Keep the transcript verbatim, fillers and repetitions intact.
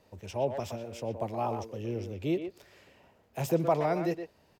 el que sol, passa, sol parlar als pagesos d'aquí, estem parlant de